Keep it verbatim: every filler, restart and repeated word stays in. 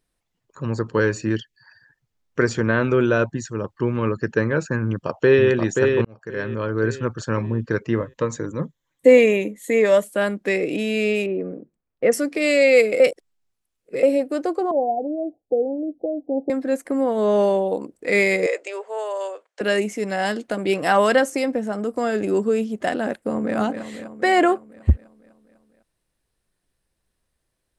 ¿cómo se puede decir? Presionando el lápiz o la pluma o lo que tengas en el En el papel y estar papel, como creando algo. Eres una persona muy creativa, entonces, ¿no? Sí, sí, bastante. Y eso que e ejecuto como varias técnicas, no siempre es como, eh, dibujo tradicional también. Ahora estoy empezando con el dibujo digital, a ver cómo me va, pero